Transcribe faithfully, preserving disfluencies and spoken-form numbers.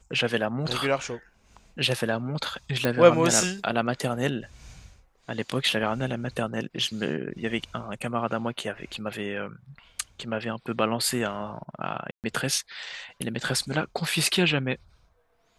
J'avais la montre. Regular show. J'avais la montre et je l'avais ouais, ramenée à la, à la maternelle. À l'époque, je l'avais ramenée à la maternelle. Et je me... Il y avait un camarade à moi qui avait, qui m'avait, euh, qui m'avait un peu balancé à, à une maîtresse. Et la maîtresse me l'a confisqué à jamais.